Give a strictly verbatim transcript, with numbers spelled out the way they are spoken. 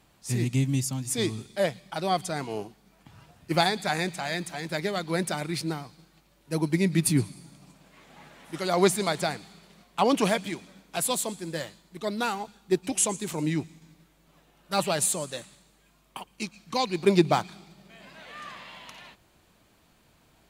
So see, they gave me something. See, to... hey, I don't have time. Oh. If I enter, enter, enter, enter, I get go enter and reach now, they will begin beat you. Because you are wasting my time. I want to help you. I saw something there. Because now, they took something from you. That's what I saw there. God will bring it back.